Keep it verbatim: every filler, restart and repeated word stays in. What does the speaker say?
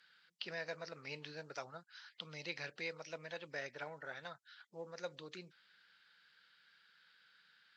कि मैं अगर मतलब मेन रीजन बताऊं ना, तो मेरे घर पे मतलब मेरा जो बैकग्राउंड रहा है ना, वो मतलब दो तीन